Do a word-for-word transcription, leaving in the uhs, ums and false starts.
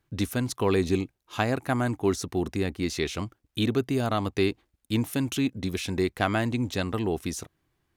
Defence കോളേജിൽ higher command course പൂർത്തിയാക്കിയ ശേഷം ഇരുപത്തിയാറാമത്തെ ഇൻഫൻട്രി ഡിവിഷന്റെ കമാൻഡിംഗ് ജനറൽ ഓഫീസർ.